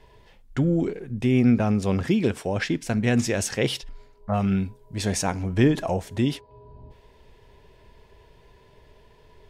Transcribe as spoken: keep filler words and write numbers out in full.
du denen dann so einen Riegel vorschiebst, dann werden sie erst recht, ähm, wie soll ich sagen, wild auf dich.